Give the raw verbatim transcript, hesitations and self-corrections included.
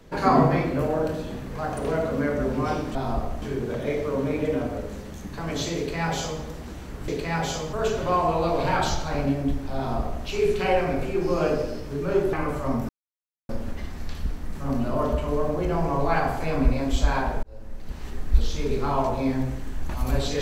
Call me Norris. I'd like to welcome everyone uh, to the April meeting of the Cumming City Council. The Council. First of all, a little house cleaning. Uh, Chief Tatum, if you would, remove them from, from the auditorium. We don't allow filming inside the City Hall again unless it's